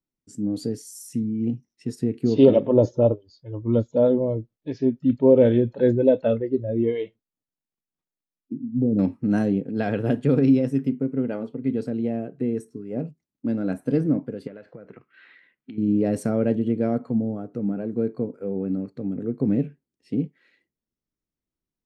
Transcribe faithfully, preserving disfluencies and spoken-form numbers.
No sé si, si estoy Sí, era equivocado. por las tardes, era por las tardes, como ese tipo de horario de tres de la tarde que nadie ve. Bueno, nadie. La verdad, yo veía ese tipo de programas porque yo salía de estudiar. Bueno, a las tres no, pero sí a las cuatro. Y a esa hora yo llegaba como a tomar algo de co- o bueno, tomar algo de comer, ¿sí?